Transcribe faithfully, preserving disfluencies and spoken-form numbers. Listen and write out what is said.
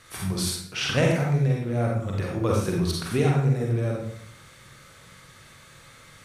muss schräg angenäht werden und der oberste muss quer angenäht werden.